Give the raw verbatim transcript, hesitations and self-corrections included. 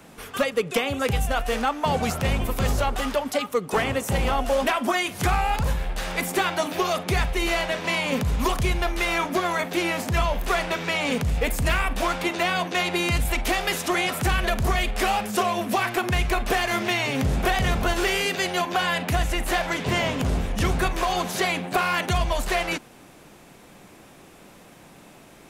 Play the game like it's nothing, I'm always thankful for something. Don't take for granted, stay humble. Now wake up, it's time to look at the enemy. Look in the mirror if he is no friend to me. It's not working out, maybe it's the chemistry. It's time to break up so I can make a better me. Better believe in your mind, cause it's everything. You can mold, shape, find almost anything.